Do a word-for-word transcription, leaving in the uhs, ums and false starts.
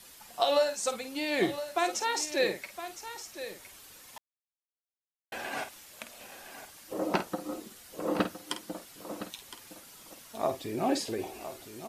I learned something new. Learned Fantastic. Something new. Fantastic. I'll do nicely. I'll do nicely.